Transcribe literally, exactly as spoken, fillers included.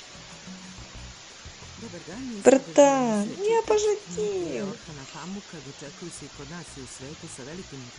Братан, я пошутил.